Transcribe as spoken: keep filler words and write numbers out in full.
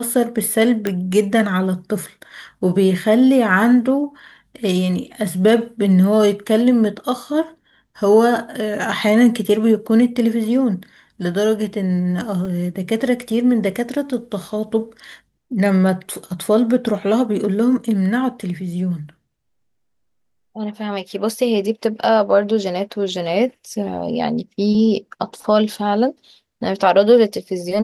بيأثر بالسلب جدا على الطفل، وبيخلي عنده يعني أسباب إن هو يتكلم متأخر. هو آه، أحيانا كتير بيكون التلفزيون، لدرجة إن آه، دكاترة كتير من دكاترة التخاطب لما ت- أطفال بتروح لها بيقول لهم امنعوا التلفزيون. انا فاهمكي. بصي، هي دي بتبقى برضو جينات وجينات. آه، يعني في اطفال فعلا لما بيتعرضوا للتلفزيون